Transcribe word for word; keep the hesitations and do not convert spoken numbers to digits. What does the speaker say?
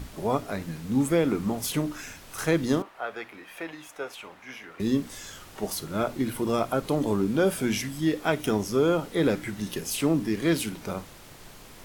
Droit à une nouvelle mention très bien avec les félicitations du jury. Pour cela, il faudra attendre le neuf juillet à quinze heures et la publication des résultats.